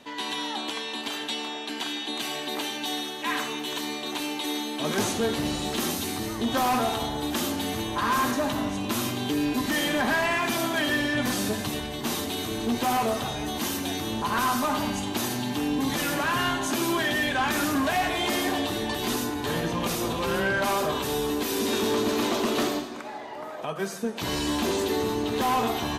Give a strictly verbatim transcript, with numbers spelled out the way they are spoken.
Daughter, I just can't handle everything. Daughter, I must get around to it. I'm ready. There's a way out of this thing. Daughter.